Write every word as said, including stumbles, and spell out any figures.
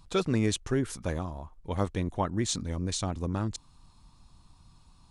certainly is proof that they are, or have been quite recently, on this side of the mountain.